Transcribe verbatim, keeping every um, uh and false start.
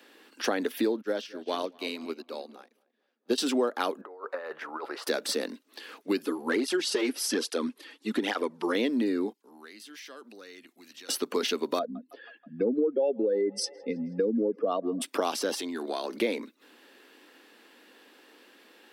trying to field dress your wild game with a dull knife. This is where Outdoor Edge really steps in. With the Razor Safe system, you can have a brand new razor sharp blade with just the push of a button. No more dull blades and no more problems processing your wild game.